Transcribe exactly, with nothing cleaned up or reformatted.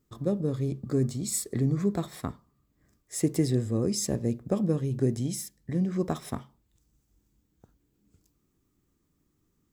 Burberry Goddess, le nouveau parfum. C'était The Voice avec Burberry Goddess, le nouveau parfum.